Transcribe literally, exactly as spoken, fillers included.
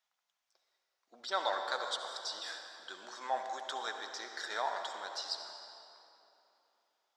ou bien dans le cadre sportif, de mouvements brutaux répétés créant un traumatisme.